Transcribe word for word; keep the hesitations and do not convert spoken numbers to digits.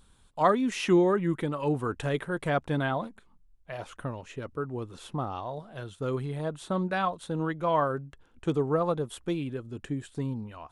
"Are you sure you can overtake her, Captain Alick?" asked Colonel Shepard with a smile, as though he had some doubts in regard to the relative speed of the two steam yachts.